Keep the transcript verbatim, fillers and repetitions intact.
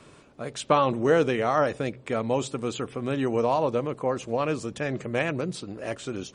expound where they are. I think uh, most of us are familiar with all of them. Of course, one is the Ten Commandments in Exodus